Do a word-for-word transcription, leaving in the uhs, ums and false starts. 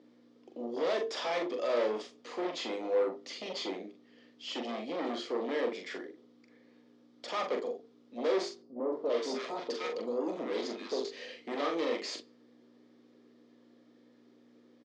what type of preaching or teaching should you use for a marriage retreat? Topical. Most, most likely topical. topical. You're not going to expect